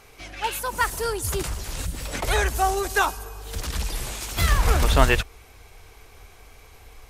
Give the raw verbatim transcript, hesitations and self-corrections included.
Elles sont partout ici. Attention à des trucs.